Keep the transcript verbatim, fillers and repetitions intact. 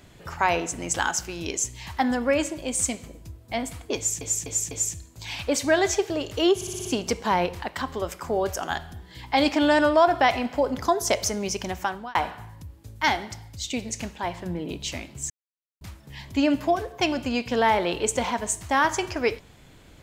craze in these last few years. And the reason is simple, and it's this, this, this, this. It's relatively easy to play a couple of chords on it, and you can learn a lot about important concepts in music in a fun way. And students can play familiar tunes. The important thing with the ukulele is to have a starting curriculum